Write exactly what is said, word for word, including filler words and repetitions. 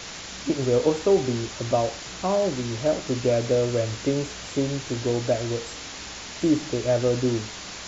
It will also be about how we held together when things seemed to go backwards, if they ever do.